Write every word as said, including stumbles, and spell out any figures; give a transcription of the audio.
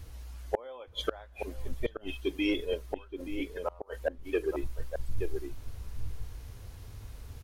Oil extraction continues to be an important economic activity.